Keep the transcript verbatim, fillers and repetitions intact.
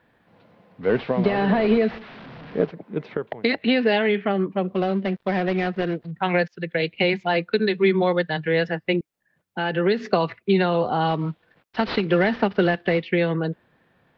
Very strong. Yeah, hi, here's... Yeah, it's, a, it's a fair point. Here's Ari from, from Cologne. Thanks for having us, and congrats to the great case. I couldn't agree more with Andreas. I think uh, the risk of, you know, um, touching the rest of the left atrium and